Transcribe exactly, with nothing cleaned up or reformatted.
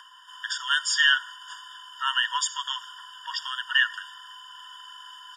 Ekscelencije, dame i gospodo, poštovani prijatelji.